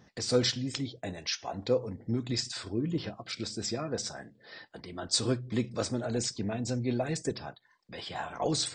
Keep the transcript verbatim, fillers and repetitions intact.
Es soll schließlich ein entspannter und möglichst fröhlicher Abschluss des Jahres sein, an dem man zurückblickt, was man alles gemeinsam geleistet hat, welche Herausforderungen